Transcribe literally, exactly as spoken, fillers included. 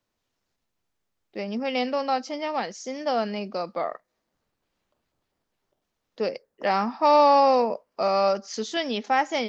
对，你会联动到千千晚星的那个本儿。对，然后呃，此时你发现